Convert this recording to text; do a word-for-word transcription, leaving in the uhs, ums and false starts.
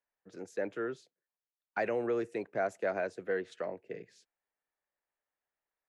and centers, I don't really think Pascal has a very strong case.